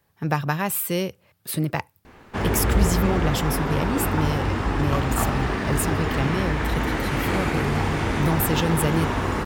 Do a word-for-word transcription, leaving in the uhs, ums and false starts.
Barbara, c'est, ce n'est pas exclusivement de la chanson réaliste, mais, mais elle, s'en, elle s'en réclamait très très très fort dans ses jeunes années.